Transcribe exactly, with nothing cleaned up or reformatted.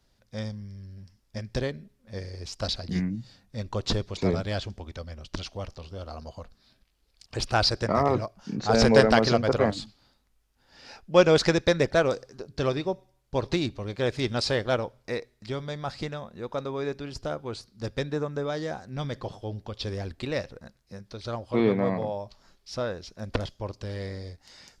en, en tren, eh, estás allí. Mm. En coche pues sí. tardarías un poquito menos, tres cuartos de hora a lo mejor. Está a setenta, ah, kilo, a setenta kilómetros. Bueno, es que depende, claro, te lo digo por ti, porque quiero decir, no sé, claro, eh, yo me imagino, yo cuando voy de turista, pues depende de dónde vaya, no me cojo un coche de alquiler. Entonces a lo mejor sí, me no. muevo, ¿sabes? En transporte